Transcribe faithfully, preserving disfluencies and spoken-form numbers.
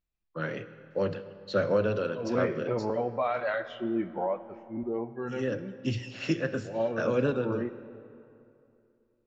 right? Order, sorry, ordered on a Oh wait, the tablet. robot actually brought the food over and Yeah, everything? yes, Wow, I that's ordered on the great.